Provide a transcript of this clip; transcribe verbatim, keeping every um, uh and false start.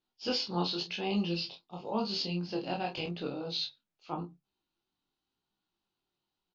This was the strangest of all the things that ever came to Earth from